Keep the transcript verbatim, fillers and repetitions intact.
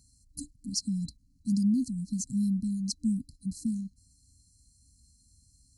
Dick whispered, and another of his iron bands broke and fell.